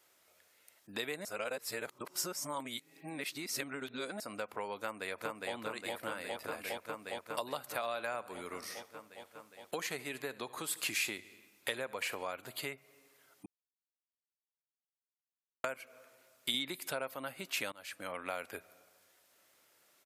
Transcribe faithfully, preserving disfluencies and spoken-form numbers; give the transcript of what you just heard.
Devenin zarar etseyerek durması sınavı yetkinleştiği semrülüdüğün sında propaganda yapan da onları ikna ettiler. Allah Teala buyurur. O şehirde dokuz kişi elebaşı vardı ki, iyilik tarafına hiç yanaşmıyorlardı.